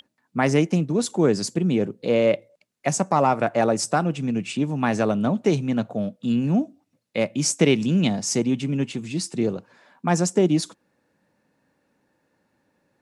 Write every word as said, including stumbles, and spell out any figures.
Mas aí tem duas coisas. Primeiro, é, essa palavra ela está no diminutivo, mas ela não termina com inho. É, estrelinha seria o diminutivo de estrela. Mas asterisco